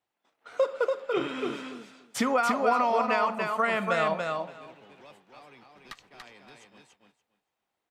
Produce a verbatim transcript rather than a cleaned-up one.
Two out, Two one on now for Fran Mel.